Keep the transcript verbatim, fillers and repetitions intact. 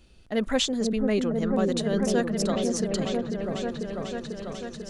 An impression has been made on him by the turn circumstances have taken.